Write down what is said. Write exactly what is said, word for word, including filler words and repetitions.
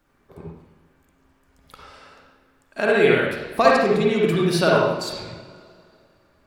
At any rate, fights continue between the settlements.